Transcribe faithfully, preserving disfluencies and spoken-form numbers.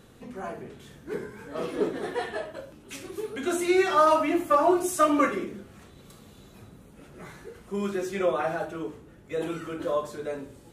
Private. Because see, uh, we found somebody who just, you know, I had to get little good talks with, and